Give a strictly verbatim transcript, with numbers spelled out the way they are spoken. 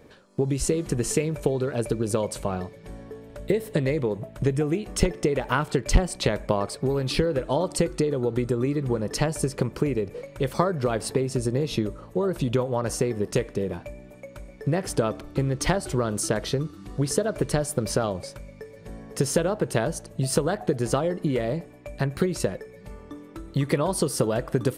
will be saved to the same folder as the results file. If enabled, the delete tick data after test checkbox will ensure that all tick data will be deleted when a test is completed if hard drive space is an issue or if you don't want to save the tick data. Next up, in the test run section, we set up the tests themselves. To set up a test, you select the desired E A and preset. You can also select the default